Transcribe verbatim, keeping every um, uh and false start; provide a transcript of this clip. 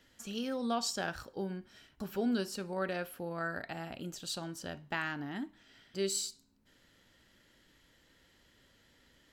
Het is heel lastig om gevonden te worden voor uh, interessante banen. Dus